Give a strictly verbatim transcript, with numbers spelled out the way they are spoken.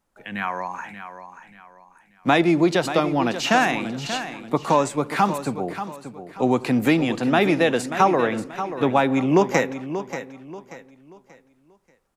in our eye. Maybe we just maybe don't want to change, change because we're comfortable, because we're comfortable or we're convenient, and maybe that is colouring the way we look at